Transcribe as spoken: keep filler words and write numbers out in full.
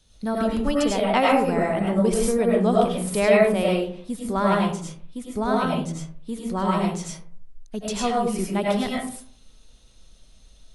And I'll be pointed at everywhere, and they'll whisper and look and stare and say, he's blind, he's blind, he's blind. I tell you, Susan, I can't...